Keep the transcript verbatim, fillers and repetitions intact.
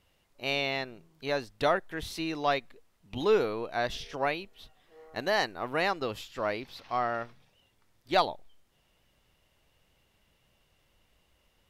and he has darker sea-like blue as stripes, and then around those stripes are yellow.